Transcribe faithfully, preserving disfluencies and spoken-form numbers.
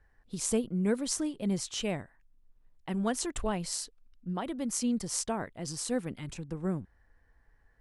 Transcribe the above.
He sate nervously in his chair, and once or twice might have been seen to start as a servant entered the room.